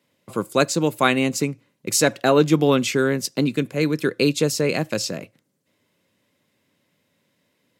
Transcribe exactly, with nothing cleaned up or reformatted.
For flexible financing, accept eligible insurance, and you can pay with your H S A F S A.